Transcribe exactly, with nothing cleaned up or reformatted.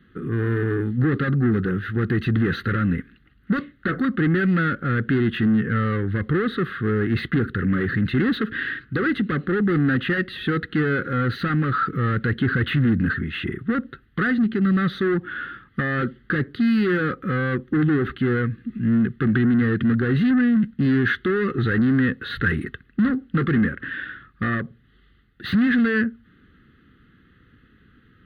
э, год от года, вот эти две стороны. Вот такой примерно э, перечень э, вопросов э, и спектр моих интересов. Давайте попробуем начать все-таки э, с самых э, таких очевидных вещей. Вот праздники на носу. Э, какие э, уловки э, применяют магазины и что за ними стоит? Ну, например, э, сниженные